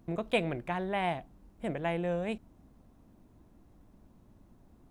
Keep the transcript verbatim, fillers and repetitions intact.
มันก็เก่งเหมือนกันแหละไม่เห็นเป็นไรเลย